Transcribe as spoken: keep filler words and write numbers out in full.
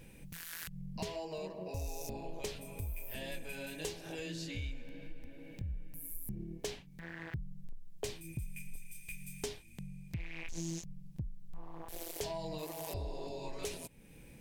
Aller ogen hebben het gezien. Aller oren